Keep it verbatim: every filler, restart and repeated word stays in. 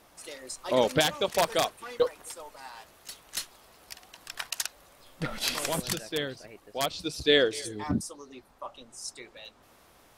Stairs. I oh, back the fuck up. The so bad. Watch the stairs. The Watch the stairs, dude. Absolutely fucking stupid.